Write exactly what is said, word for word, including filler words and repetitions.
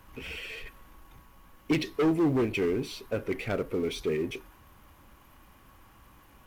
It overwinters at the caterpillar stage